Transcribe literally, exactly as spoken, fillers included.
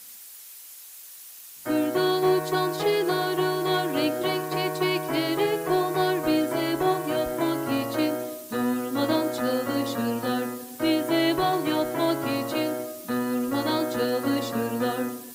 Kırdan uçan çınarlar, renk renk çiçekleri konar. Bize bal yapmak için durmadan çalışırlar. Bize bal yapmak için durmadan çalışırlar.